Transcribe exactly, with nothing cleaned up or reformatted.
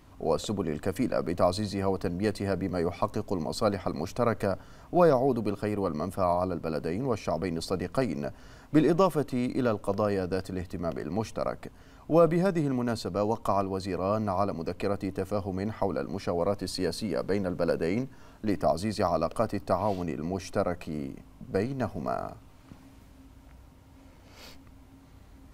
والسبل الكفيلة بتعزيزها وتنميتها بما يحقق المصالح المشتركة ويعود بالخير والمنفعة على البلدين والشعبين الصديقين، بالإضافة إلى القضايا ذات الاهتمام المشترك. وبهذه المناسبة وقع الوزيران على مذكرة تفاهم حول المشاورات السياسية بين البلدين لتعزيز علاقات التعاون المشترك بينهما.